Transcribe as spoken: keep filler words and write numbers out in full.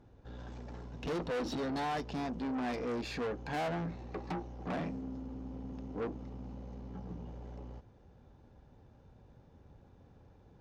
Okay, but see here now I can't do my A short pattern, right? Whoop.